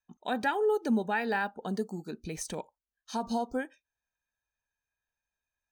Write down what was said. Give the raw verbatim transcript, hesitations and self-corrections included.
or download the mobile app on the Google Play Store. Hubhopper